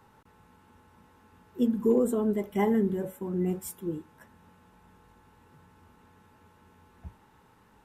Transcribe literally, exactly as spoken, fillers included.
It goes on the calendar for next week.